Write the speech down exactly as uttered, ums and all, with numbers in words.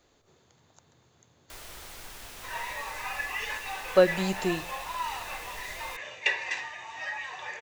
побитый